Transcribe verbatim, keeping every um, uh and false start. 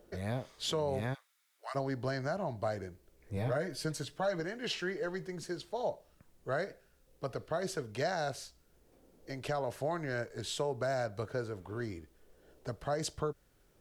Yeah. So yeah. why don't we blame that on Biden? Yeah. Right? Since it's private industry, everything's his fault, right? But the price of gas in California is so bad because of greed. The price per